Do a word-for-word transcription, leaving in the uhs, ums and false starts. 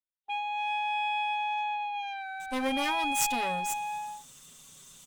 They were now on the stairs.